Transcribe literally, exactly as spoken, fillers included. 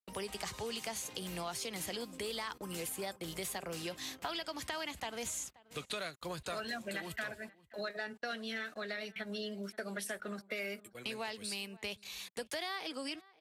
Políticas Públicas e Innovación en Salud de la Universidad del Desarrollo. Paula, ¿cómo está? Buenas tardes. Doctora, ¿cómo está? Hola, buenas tardes. Hola, Antonia. Hola, Benjamín. Gusto conversar con ustedes. Igualmente. Igualmente. Pues. Doctora, el gobierno